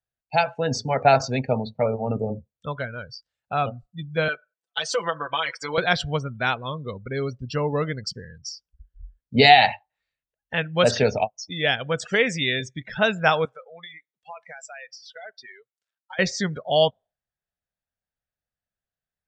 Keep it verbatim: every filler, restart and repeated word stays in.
Pat Flynn's Smart Passive Income was probably one of them. Okay, nice. Um, yeah. the I still remember mine because it was, actually wasn't that long ago, but it was the Joe Rogan Experience. Yeah. And what's that show's awesome. Yeah, what's crazy is because that was the only podcast I had subscribed to, I assumed all